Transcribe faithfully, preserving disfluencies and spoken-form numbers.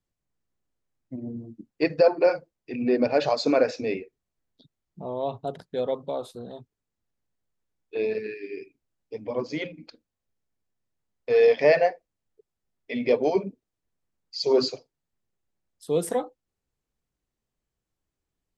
مم. ايه الدولة اللي ملهاش عاصمة رسمية؟ اه، هات اختيارات بقى عشان ايه. آه، البرازيل، آه، غانا، الجابون، سويسرا. سويسرا.